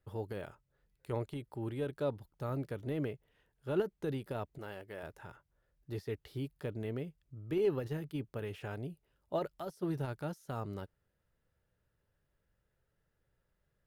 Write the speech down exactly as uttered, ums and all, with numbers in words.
हो गया क्योंकि कूरियर का भुगतान करने में गलत तरीका अपनाया गया था, जिसे ठीक करने में बेवजह की परेशानी और असुविधा का सामना